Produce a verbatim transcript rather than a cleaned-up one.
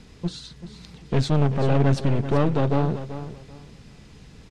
Es una palabra espiritual dada